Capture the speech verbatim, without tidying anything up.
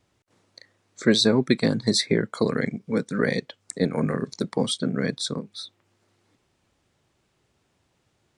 Frizzell began his hair coloring with red in honor of the Boston Red Sox.